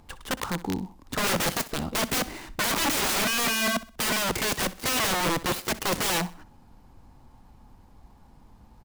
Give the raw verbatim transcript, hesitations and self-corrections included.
촉촉하고 정말 맛있어요. 일단 마늘이 그 잡채로 또 시작해서